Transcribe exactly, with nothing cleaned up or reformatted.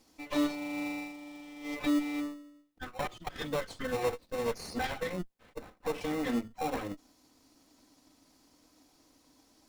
And watch my index finger with uh, snapping, pushing, and pulling.